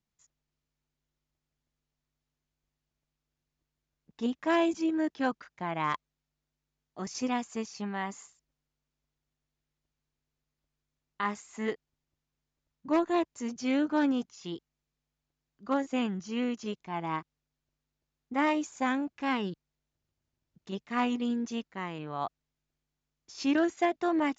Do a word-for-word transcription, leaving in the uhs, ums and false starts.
議会事務局からお知らせします。明日ごがつじゅうごにちごぜんじゅうじからだいさんかい議会臨時会を城里町